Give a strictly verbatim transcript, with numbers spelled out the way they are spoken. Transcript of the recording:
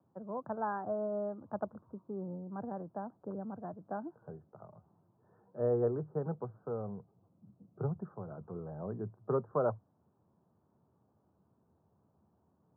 Εγώ, καλά, ε, καταπληκτική Μαργαρίτα, κυρία Μαργαρίτα. Ευχαριστώ. Ε, η αλήθεια είναι πως ε, πρώτη φορά το λέω, γιατί πρώτη φορά